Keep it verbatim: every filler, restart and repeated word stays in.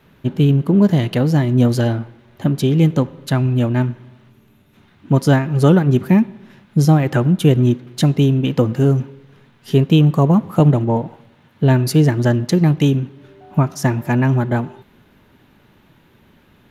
Nhịp tim cũng có thể kéo dài nhiều giờ, thậm chí liên tục trong nhiều năm. Một dạng rối loạn nhịp khác do hệ thống truyền nhịp trong tim bị tổn thương, khiến tim co bóp không đồng bộ, làm suy giảm dần chức năng tim hoặc giảm khả năng hoạt động.